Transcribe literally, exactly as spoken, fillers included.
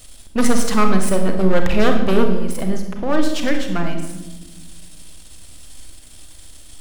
Missus Thomas said that they were a pair of babies and as poor as church mice.